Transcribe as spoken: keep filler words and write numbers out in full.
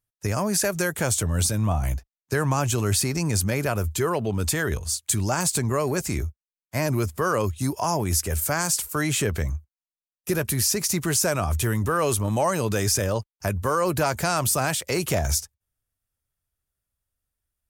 They always have their customers in mind. Their modular seating is made out of durable materials to last and grow with you. And with Burrow, you always get fast, free shipping. Get up to sixty percent off during Burrow's Memorial Day sale at burrow.com slash ACAST.